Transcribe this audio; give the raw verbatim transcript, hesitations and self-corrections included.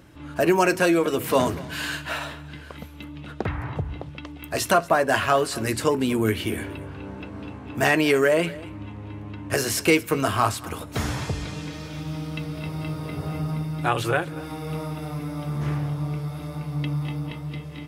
I didn't want to tell you over the phone. I stopped by the house and they told me you were here. Manny Array has escaped from the hospital. How's that?